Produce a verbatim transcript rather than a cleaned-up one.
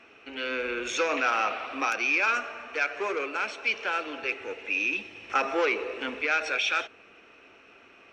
În zona Maria, de acolo la Spitalul de Copii, apoi în Piața șapte